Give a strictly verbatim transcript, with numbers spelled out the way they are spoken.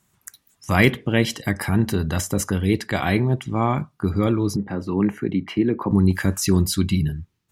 Weitbrecht erkannte, dass das Gerät geeignet war, gehörlosen Personen für die Telekommunikation zu dienen.